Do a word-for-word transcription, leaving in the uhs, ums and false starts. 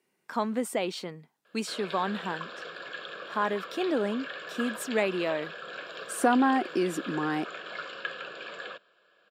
Conversation with Siobhan Hunt, part of Kindling Kids Radio. Summer is my